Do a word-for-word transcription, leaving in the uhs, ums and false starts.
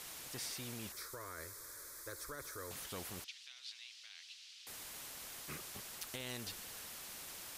to see me try. That's retro, so from two thousand eight back. And